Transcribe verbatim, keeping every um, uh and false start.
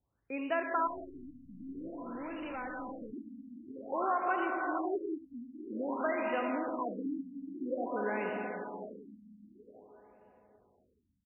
इंदरपाल मूल निवासी थे। वो अपन स्कूल मुंबई, जम्मू आदि